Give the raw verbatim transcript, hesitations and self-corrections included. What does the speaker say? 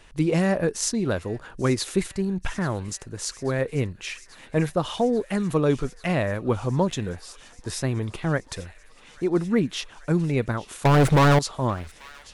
The air at sea level weighs fifteen pounds to the square inch, and if the whole envelope of air were homogeneous, the same in character, it would reach only about five miles high.